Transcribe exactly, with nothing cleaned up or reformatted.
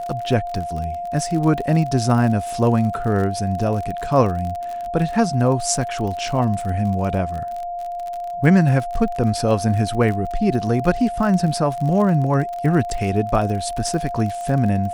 objectively, as he would any design of flowing curves and delicate coloring, but it has no sexual charm for him whatever. Women have put themselves in his way repeatedly, but he finds himself more and more irritated by their specifically feminine